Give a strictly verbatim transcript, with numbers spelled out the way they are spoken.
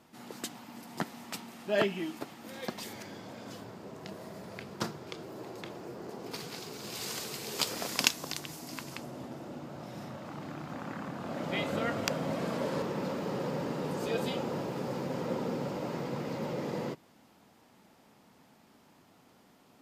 Thank you. Okay, sir. Seriously?